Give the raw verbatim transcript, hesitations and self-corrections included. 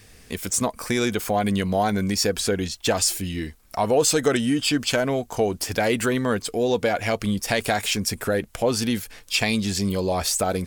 If it's not clearly defined in your mind, then this episode is just for you. I've also got a YouTube channel called Today Dreamer. It's all about helping you take action to create positive changes in your life starting